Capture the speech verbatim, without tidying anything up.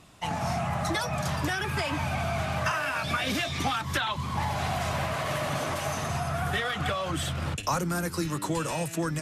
Nope, not a thing. Ah, my hip popped out. There it goes. Automatically record all four